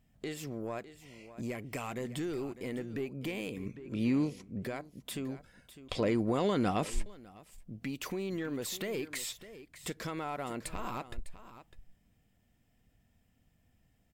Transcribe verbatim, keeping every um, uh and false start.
is what you gotta do in a big game. You've got to play well enough between your mistakes to come out on top